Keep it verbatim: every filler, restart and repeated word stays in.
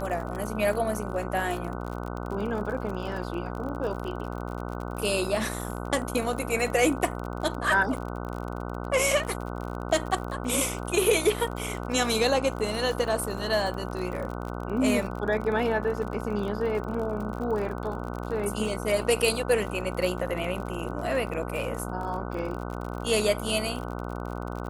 una señora como de cincuenta años. Uy, no, pero qué miedo, eso ya como pedofilia. Que ella, Timothy tiene treinta. Ah. Que ella, mi amiga la que tiene la alteración de la edad de Twitter. Mm, eh, pero es que imagínate, ese, ese niño se ve como un puberto. Se ve sí, él se ve pequeño, pero él tiene treinta, tiene veintinueve creo que es. Ah, ok. Y ella tiene